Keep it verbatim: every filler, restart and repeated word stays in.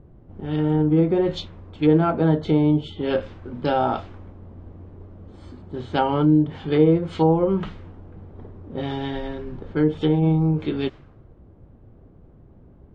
and we're gonna ch we're not gonna change uh, the the sound waveform. And the first thing we